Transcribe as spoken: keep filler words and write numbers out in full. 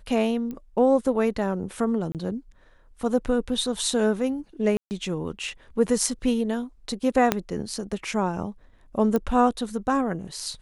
came all the way down from London for the purpose of serving Lady George with a subpoena to give evidence at the trial on the part of the Baroness,